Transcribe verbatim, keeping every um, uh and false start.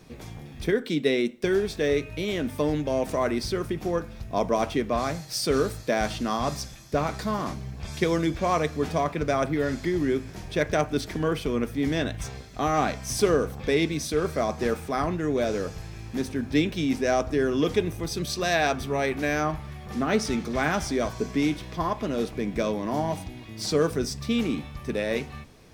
Turkey Day Thursday and Foam Ball Friday Surf Report all brought to you by surf dash knobs dot com. Killer new product we're talking about here on Guru. Check out this commercial in a few minutes. All right, surf, baby surf out there, flounder weather. Mister Dinky's out there looking for some slabs right now. Nice and glassy off the beach. Pompano's been going off. Surf is teeny today.